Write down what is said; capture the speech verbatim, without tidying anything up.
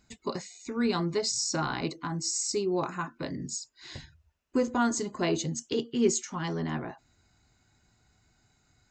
put a three on this side and see what happens. With balancing equations, it is trial and error.